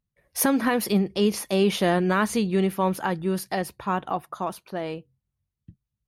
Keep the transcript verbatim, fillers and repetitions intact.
Sometimes in East Asia, Nazi uniforms are used as part of cosplay.